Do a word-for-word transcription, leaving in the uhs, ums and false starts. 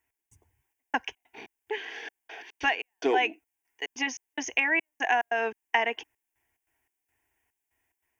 Okay. But so, like just just areas of etiquette